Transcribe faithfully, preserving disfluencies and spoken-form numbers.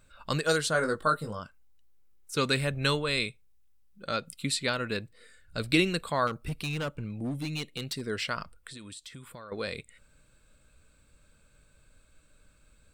on the other side of their parking lot. So they had no way, uh, Q C Auto did, of getting the car and picking it up and moving it into their shop because it was too far away.